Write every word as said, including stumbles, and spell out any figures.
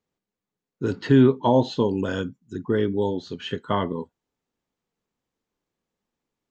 The two also led the Grey Wolves of Chicago.